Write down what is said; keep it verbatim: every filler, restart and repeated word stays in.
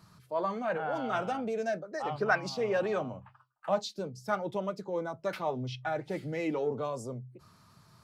falan var ya ha. Onlardan birine dedim Aha. ki lan işe yarıyor mu? Açtım. Sen otomatik oynatta kalmış erkek mail orgazm.